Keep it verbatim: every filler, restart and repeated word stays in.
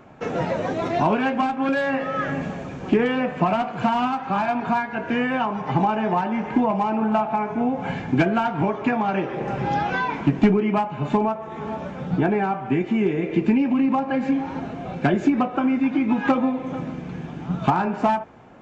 और एक बात बोले कि फरत खा कायम खा कहते हमारे वालिद को अमानुल्लाह खां को गल्ला घोट के मारे। कितनी बुरी बात, हंसो मत। यानी आप देखिए कितनी बुरी बात, ऐसी कैसी बदतमीजी की गुफ्तगू। खान साहब